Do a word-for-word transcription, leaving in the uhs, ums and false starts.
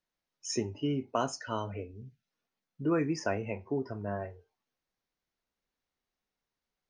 สิ่งที่ปาสคาลเห็น ด้วยวิสัยแห่งผู้ทำนาย